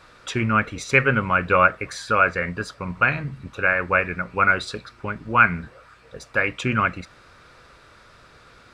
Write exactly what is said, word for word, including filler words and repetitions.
two ninety-seven of my diet, exercise and discipline plan, and today I weighed in at one oh six point one. That's day two ninety-seven.